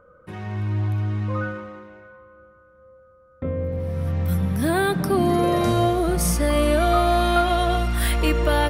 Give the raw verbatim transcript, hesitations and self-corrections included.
Pangako sa'yo, ipa